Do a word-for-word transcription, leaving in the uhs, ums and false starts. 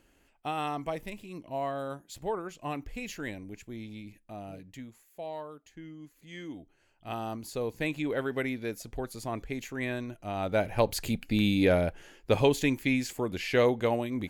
um, by thanking our supporters on Patreon, which we uh, do far too few. Um, so thank you everybody that supports us on Patreon. Uh, that helps keep the uh, the hosting fees for the show going,